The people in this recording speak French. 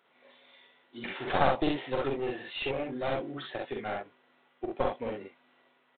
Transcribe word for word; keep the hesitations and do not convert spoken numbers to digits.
Il faut frapper ces organisations là où ça fait mal, au porte-monnaie.